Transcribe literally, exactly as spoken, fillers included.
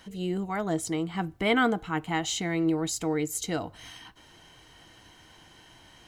of you who are listening have been on the podcast sharing your stories too.